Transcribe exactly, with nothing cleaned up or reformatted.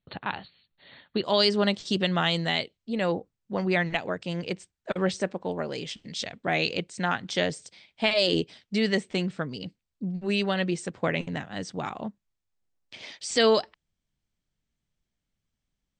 to us. We always want to keep in mind that, you know, when we are networking, it's a reciprocal relationship, right? It's not just, hey, do this thing for me. We want to be supporting them as well. So